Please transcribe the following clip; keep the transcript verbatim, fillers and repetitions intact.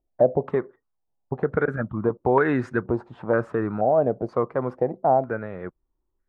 É porque, porque, por exemplo, depois, depois que tiver a cerimônia, o pessoal quer música animada, né?